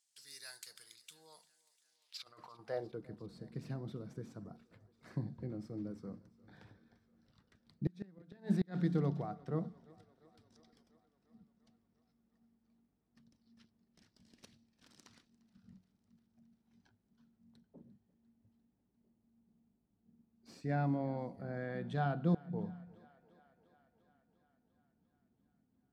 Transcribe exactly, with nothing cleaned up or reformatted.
servire anche per il tuo. Sono contento che, possa, che siamo sulla stessa barca e non sono da solo. Dicevo, Genesi capitolo quattro. Siamo eh, già dopo